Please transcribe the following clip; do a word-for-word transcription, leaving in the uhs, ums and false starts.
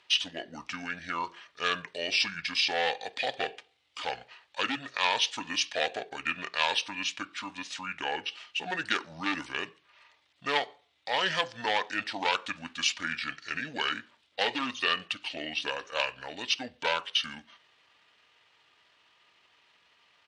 to what we're doing here, and also you just saw a pop-up come. I didn't ask for this pop-up. I didn't ask for this picture of the three dogs, so I'm going to get rid of it. Now, I have not interacted with this page in any way other than to close that ad. Now, let's go back to